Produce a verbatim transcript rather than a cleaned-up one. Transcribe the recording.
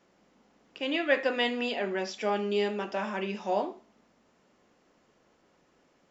can you recommend me a restaurant near Matahari Hall